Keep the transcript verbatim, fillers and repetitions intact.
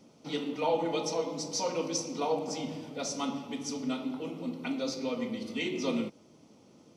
Ihrem Glauben, Überzeugungspseudowissen glauben Sie, dass man mit sogenannten Un- und Andersgläubigen nicht reden soll.